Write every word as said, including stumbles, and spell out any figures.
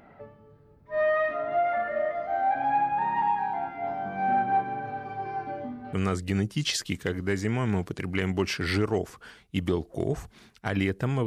У нас генетически, когда зимой мы употребляем больше жиров и белков, а летом мы